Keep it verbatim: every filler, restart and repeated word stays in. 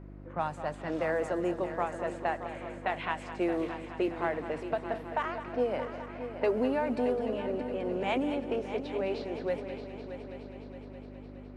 process, and there is a legal process that, that has to be part of this. But the fact is that we are dealing in, in many of these situations with